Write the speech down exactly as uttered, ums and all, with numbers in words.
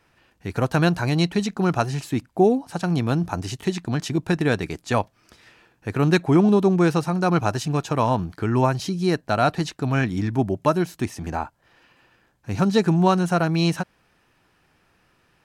그렇다면 당연히 퇴직금을 받으실 수 있고 사장님은 반드시 퇴직금을 지급해드려야 되겠죠. 그런데 고용노동부에서 상담을 받으신 것처럼 근로한 시기에 따라 퇴직금을 일부 못 받을 수도 있습니다. 현재 근무하는 사람이 사...